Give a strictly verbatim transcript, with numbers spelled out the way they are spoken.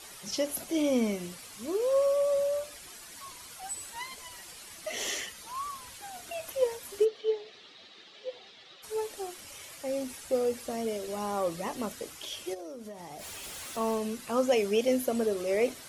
Justin. Woo. I'm so excited. Wow, rap master killed that. Um, I was like reading some of the lyrics